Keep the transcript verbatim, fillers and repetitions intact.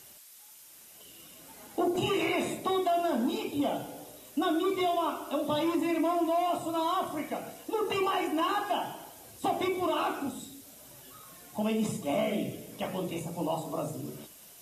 O que restou da Namíbia? Namíbia é, uma, é um país irmão nosso na África. Não tem mais nada. Só tem buracos. Como eles querem que aconteça com o nosso Brasil.